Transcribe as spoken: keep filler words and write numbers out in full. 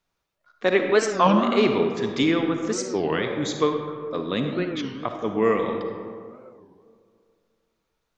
that it was unable to deal with this boy who spoke the language of the world.